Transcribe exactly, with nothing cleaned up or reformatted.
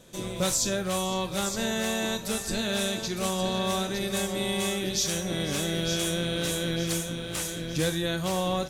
پس چرا غم تو تکراری نمیشه؟ گریه ها